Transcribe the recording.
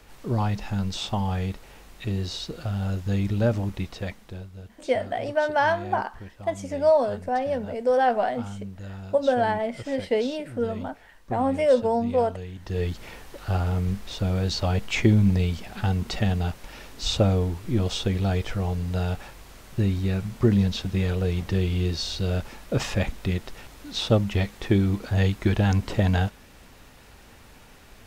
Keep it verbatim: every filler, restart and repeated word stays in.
right hand side is uh, the level detector that 简单一般般吧，但其实跟我的专业没多大关系。我本来是学艺术的嘛，然后这个工作 um, so as I tune the antenna, so you'll see later on uh, the uh, brilliance of the L E D is uh, affected subject to a good antenna.